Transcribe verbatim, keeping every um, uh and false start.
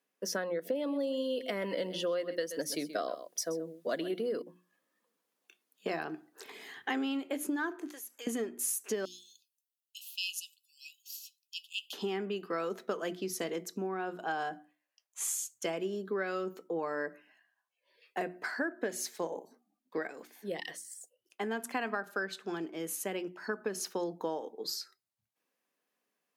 focus on your family and enjoy the business you've built. So what do you do? Yeah. I mean, it's not that this isn't still a phase of growth. It can be growth, but like you said, it's more of a steady growth or a purposeful growth. Yes. And that's kind of our first one, is setting purposeful goals.